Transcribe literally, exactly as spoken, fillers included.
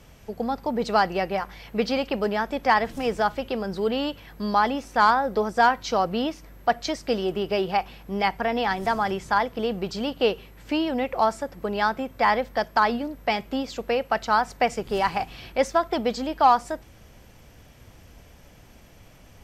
हुकूमत को भिजवा दिया गया। बिजली के बुनियादी टैरिफ में इजाफे की मंजूरी माली साल दो हजार चौबीस पच्चीस के लिए दी गई है। नेपरा ने आइंदा माली साल के लिए बिजली के फी यूनिट औसत बुनियादी टैरिफ का तयन पैंतीस रुपए पचास पैसे किया है। इस वक्त बिजली का औसत